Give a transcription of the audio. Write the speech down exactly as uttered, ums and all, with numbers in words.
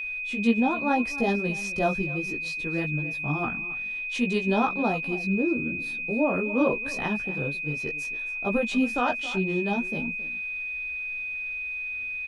She did not like Stanley's stealthy visits to Redmond's farm. She did not like his moods or looks after those visits, of which he thought she knew nothing.